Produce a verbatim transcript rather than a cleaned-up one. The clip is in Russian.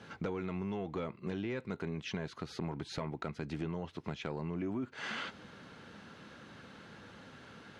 довольно много лет, начиная, может быть, с самого конца девяностых, начала нулевых.